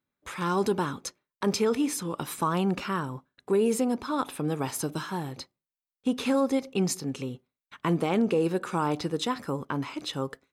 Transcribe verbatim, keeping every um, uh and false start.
prowled about until he saw a fine cow grazing apart from the rest of the herd. He killed it instantly, and then gave a cry to the jackal and hedgehog